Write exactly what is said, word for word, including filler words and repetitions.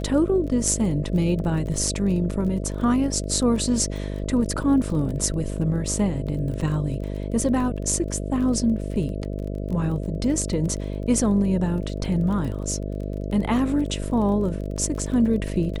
total descent made by the stream from its highest sources to its confluence with the Merced in the valley is about six thousand feet, while the distance is only about ten miles, an average fall of six hundred feet